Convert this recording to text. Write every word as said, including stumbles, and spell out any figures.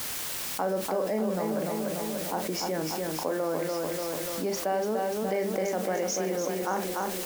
Adoptó el nombre, afición, colores y estado del desaparecido